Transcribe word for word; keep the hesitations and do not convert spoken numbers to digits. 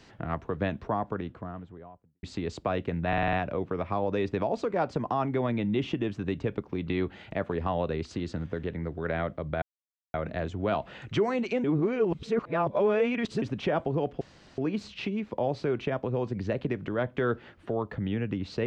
uh, prevent property crimes. We often see a spike in that over the holidays. They've also got some ongoing initiatives that they typically do every holiday season that they're getting the word out about as well. Joined in is the Chapel Hill Police Chief, also Chapel Hill's Executive Director for Community Safety.